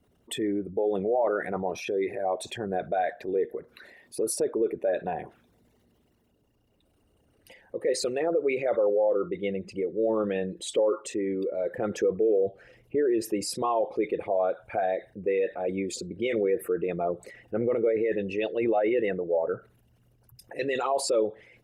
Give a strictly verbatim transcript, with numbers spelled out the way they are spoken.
to the boiling water, and I'm going to show you how to turn that back to liquid. So let's take a look at that now. Okay, so now that we have our water beginning to get warm and start to uh, come to a boil, here is the small Click It Hot pack that I used to begin with for a demo. And I'm going to go ahead and gently lay it in the water. And then also